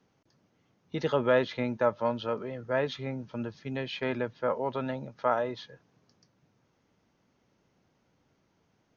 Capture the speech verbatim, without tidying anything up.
Iedere wijziging daarvan zou weer een wijziging van de financiële verordening vereisen.